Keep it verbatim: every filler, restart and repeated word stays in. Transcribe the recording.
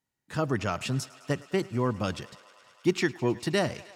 coverage options that fit your budget. Get your quote today